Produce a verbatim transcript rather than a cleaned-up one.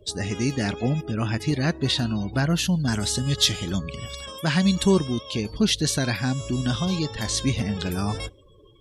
هدیه در قم به راحتی رد بشن و براشون مراسم چهلم گرفتن و همینطور بود که پشت سر هم دونه های تسبیح انقلاب